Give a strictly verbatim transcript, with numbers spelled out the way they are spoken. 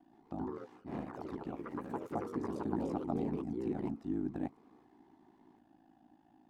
Jag tycker att faktiskt jag skulle sätta med en intervju direkt.